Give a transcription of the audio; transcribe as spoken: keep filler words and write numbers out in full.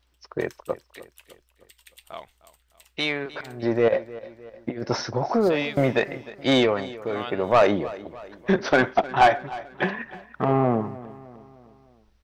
机使って。っていう感じで言うとすごく見ていいように聞こえるけど、まあいいよ。それは、はい。うん。